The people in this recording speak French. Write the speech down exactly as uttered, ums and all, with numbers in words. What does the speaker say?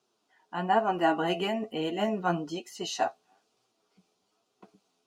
Anna van der Breggen et Ellen van Dijk s'échappent.